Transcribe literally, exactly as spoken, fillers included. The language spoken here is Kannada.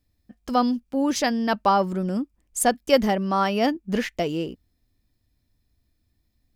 ತ್ವಂ ಪೂಷನ್ನಪಾವೃಣು ಸತ್ಯಧರ್ಮಾಯ ದ್ರಷ್ಟಯೇ।